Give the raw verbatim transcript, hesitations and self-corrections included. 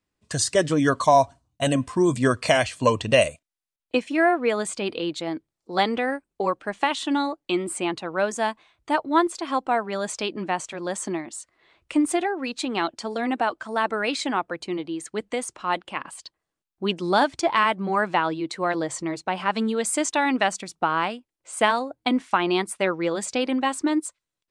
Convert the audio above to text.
to schedule your call and improve your cash flow today. If you're a real estate agent, lender, or professional in Santa Rosa that wants to help our real estate investor listeners, consider reaching out to learn about collaboration opportunities with this podcast. We'd love to add more value to our listeners by having you assist our investors buy, sell, and finance their real estate investments